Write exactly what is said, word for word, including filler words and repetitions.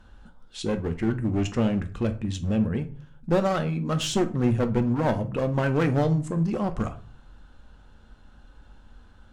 said Richard, who was trying to collect his memory. "Then I must certainly have been robbed on my way home from the opera."